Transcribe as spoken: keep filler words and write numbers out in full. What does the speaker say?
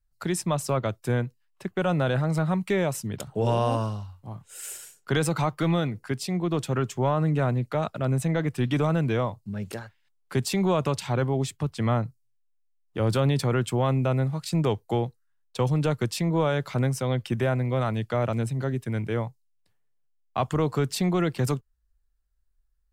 크리스마스와 같은 특별한 날에 항상 함께해왔습니다. 와. 와. 그래서 가끔은 그 친구도 저를 좋아하는 게 아닐까라는 생각이 들기도 하는데요. My God. 그 친구와 더 잘해보고 싶었지만 여전히 저를 좋아한다는 확신도 없고 저 혼자 그 친구와의 가능성을 기대하는 건 아닐까라는 생각이 드는데요. 앞으로 그 친구를 계속